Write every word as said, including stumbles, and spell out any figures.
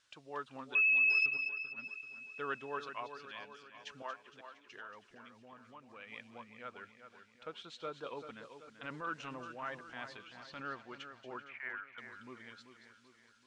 Towards one of the there were doors at opposite ends, each marked with a arrow pointing one one way and one the other. Touch the stud to open it, and emerged on a wide passage, the center of which four chairs were moving us.